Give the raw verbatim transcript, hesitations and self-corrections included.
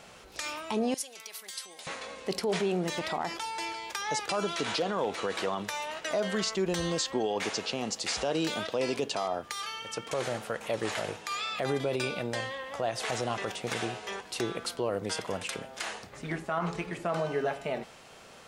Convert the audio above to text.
and using a different tool, the tool being the guitar. As part of the general curriculum, every student in the school gets a chance to study and play the guitar. It's a program for everybody. Everybody in the class has an opportunity to explore a musical instrument. See your thumb? Take your thumb on your left hand.